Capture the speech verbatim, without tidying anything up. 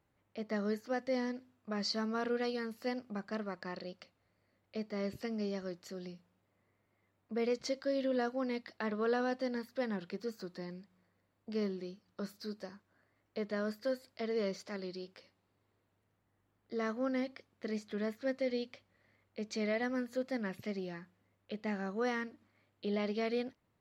Eta goiz batean basoan barrura joan zen bakar-bakarrik, eta ez zen gehiago itzuli. Bere etxeko hiru lagunek arbola baten azpian aurkitu zuten, geldi, hoztuta, eta hoztoz erdia estalirik. Lagunek, tristuraz beterik, etxera eraman zuten azeria, eta gauean, hilariaren